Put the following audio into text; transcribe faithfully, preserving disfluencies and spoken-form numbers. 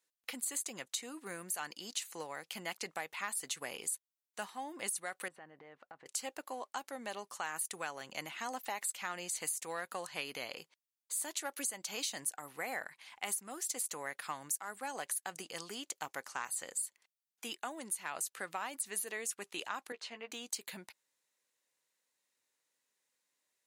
Consisting of two rooms on each floor connected by passageways, the home is representative of a typical upper-middle-class dwelling in Halifax County's historical heyday. Such representations are rare, as most historic homes are relics of the elite upper classes. The Owens House provides visitors with the opportunity to compare